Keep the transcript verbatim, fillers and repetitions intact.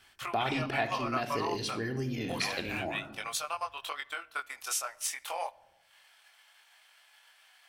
Body packing method is rarely used anymore. Och sen har man då tagit ut ett intressant citat